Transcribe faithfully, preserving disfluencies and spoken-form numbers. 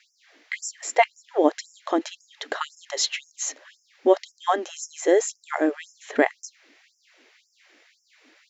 Stagnant water continues to cover the streets. Waterborne diseases are a real threat.